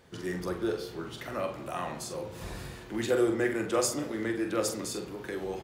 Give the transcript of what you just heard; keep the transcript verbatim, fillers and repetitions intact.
Games like this, we're just kind of up and down. So we tried to make an adjustment. We made the adjustment and said, okay, well,